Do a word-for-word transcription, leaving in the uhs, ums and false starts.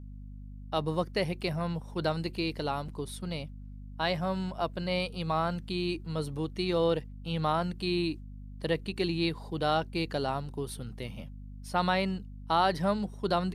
اب وقت ہے کہ ہم خداوند کے کلام کو سنیں۔ آئے ہم اپنے ایمان کی مضبوطی اور ایمان کی ترقی کے لیے خدا کے کلام کو سنتے ہیں۔ سامعین، آج ہم خداوند